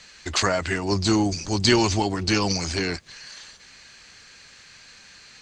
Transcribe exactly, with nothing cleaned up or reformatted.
the crap here. We'll do. We'll deal with what we're dealing with here.